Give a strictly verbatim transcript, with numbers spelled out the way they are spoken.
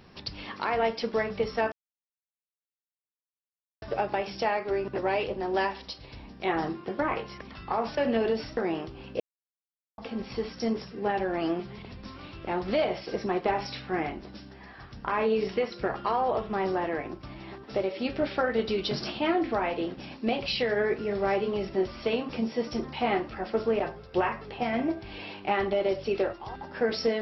I like to break this up uh, by staggering the right and the left and the right. Also notice lettering. It's consistent lettering. Now this is my best friend. I use this for all of my lettering. But if you prefer to do just handwriting, make sure your writing is the same consistent pen, preferably a black pen, and that it's either all cursive